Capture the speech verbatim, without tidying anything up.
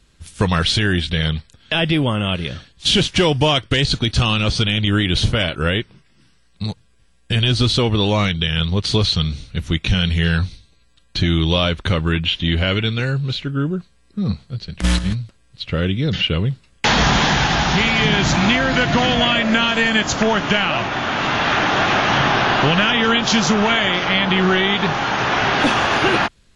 from our series, Dan. I do want audio. It's just Joe Buck basically telling us that Andy Reid is fat, right? And is this over the line, Dan? Let's listen, if we can, here to live coverage. Do you have it in there, Mister Gruber? Oh, that's interesting. Let's try it again, shall we? He is near the goal line, not in. It's fourth down. Well, now you're inches away, Andy Reid.